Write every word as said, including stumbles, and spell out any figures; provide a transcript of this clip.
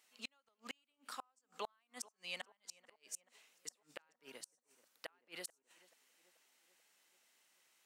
You know, the leading cause of blindness in the United States is from diabetes. Diabetes.